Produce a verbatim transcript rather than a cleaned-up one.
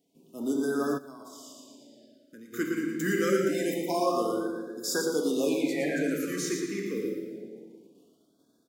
and in their own house. And he could do no deed of power except that he laid his hands on a few sick people.